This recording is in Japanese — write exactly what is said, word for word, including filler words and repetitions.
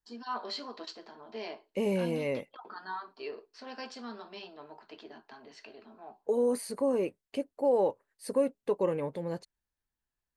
私がお仕事してたので、え会いに行ってみえ。ようかなっていう、それが一番のメインの目的だったんですけれども、おー、すごい。結構、すごいところにお友達。